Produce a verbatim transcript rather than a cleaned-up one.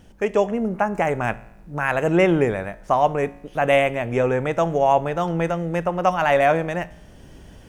เฮ้ยโจ๊กนี่มึงตั้งใจมามาแล้วก็เล่นเลยแหละเนี่ยซ้อมเลยแสดงอย่างเดียวเลยไม่ต้องวอร์มไม่ต้องไม่ต้องไม่ต้องไม่ต้องอะไรแล้วใช่ไหมเนี่ย